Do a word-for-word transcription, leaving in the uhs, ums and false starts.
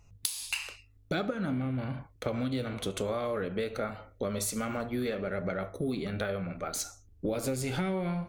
Baba na mama pamoja na mtoto wao Rebeka wamesimama juu ya barabara kuu iendayo Mombasa. Wazazi hawa